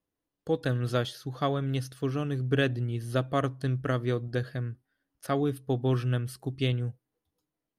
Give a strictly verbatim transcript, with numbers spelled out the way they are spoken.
"Potem zaś słuchałem niestworzonych bredni z zapartym prawie oddechem, cały w pobożnem skupieniu."